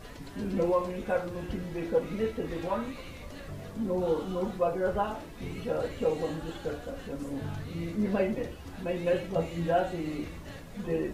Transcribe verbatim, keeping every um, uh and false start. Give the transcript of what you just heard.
no americano não tinha gabinete de bons, no, no us va agradar i ja, ja ho vam descartar, que no, i, i mai més, mai més la mirar de, de